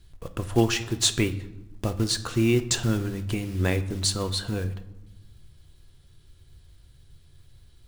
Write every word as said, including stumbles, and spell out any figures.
But before she could speak, Bubba's clear tone again made themselves heard.